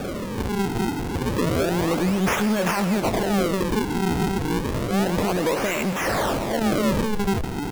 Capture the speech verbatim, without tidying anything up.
Horrible thing.